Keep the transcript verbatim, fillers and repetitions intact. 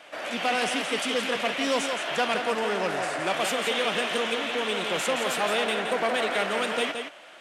Y para decir que Chile en tres partidos ya marcó nueve goles. La pasión que llevas dentro minuto a minuto. Somos A D N en Copa América noventa y uno.